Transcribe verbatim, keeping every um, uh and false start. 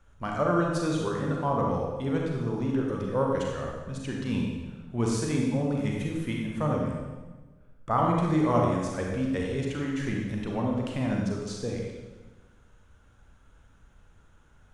My utterances were inaudible even to the leader of the orchestra, Mister Dean, who was sitting only a few feet in front of me. Bowing to the audience, I beat a hasty retreat into one of the cannons of the stage.